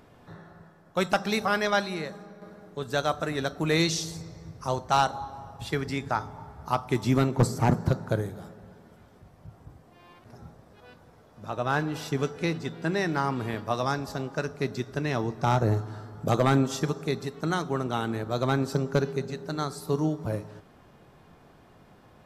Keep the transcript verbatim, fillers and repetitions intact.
कोई तकलीफ आने वाली है, उस जगह पर ये लकुलेश अवतार शिव जी का आपके जीवन को सार्थक करेगा। भगवान शिव के जितने नाम हैं, भगवान शंकर के जितने अवतार हैं, भगवान शिव के जितना गुणगान है, भगवान शंकर के जितना स्वरूप है,